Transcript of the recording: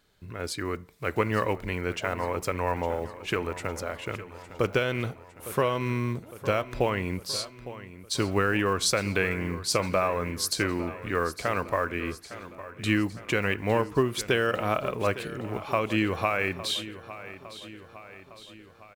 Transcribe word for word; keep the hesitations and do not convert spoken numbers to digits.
as you would, like when you're opening the channel, it's a normal shielded transaction. But then from that point to where you're sending some balance to your counterparty, do you generate more proofs there? Uh, like, how do you hide